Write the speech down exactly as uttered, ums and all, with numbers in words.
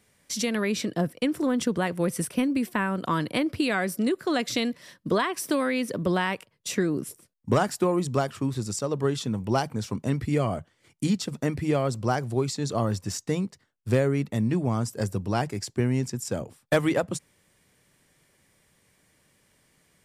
generation of influential Black voices can be found on N P R's new collection, Black Stories, Black Truths. Black Stories, Black Truths is a celebration of Blackness from N P R. Each of N P R's Black voices are as distinct, varied, and nuanced as the Black experience itself. Every episode